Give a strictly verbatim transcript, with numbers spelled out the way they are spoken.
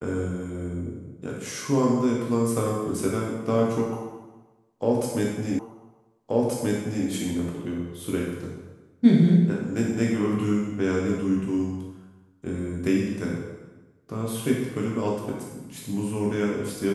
Ee, Yani şu anda yapılan sanat mesela daha çok alt metni alt metni için yapılıyor sürekli. Hı hı. Yani ne, ne gördüğün veya ne duyduğun e, değil de daha sürekli böyle bir alt metin. İşte muzu oraya işte